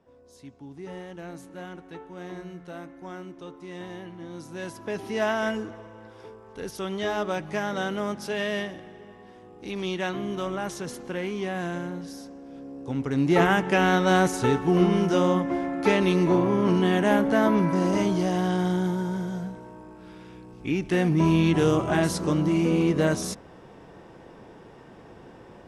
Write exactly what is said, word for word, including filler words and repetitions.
Si pudieras darte cuenta cuánto tienes de especial, te soñaba cada noche y mirando las estrellas comprendía cada segundo que ninguna era tan bella. Y te miro a escondidas.